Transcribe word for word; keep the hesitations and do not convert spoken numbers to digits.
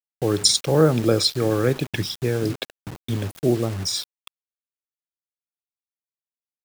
for its story unless you are ready to hear it in a full length.